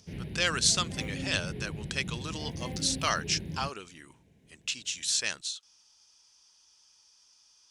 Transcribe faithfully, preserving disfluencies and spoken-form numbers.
But there is something ahead that will take a little of the starch out of you and teach you sense.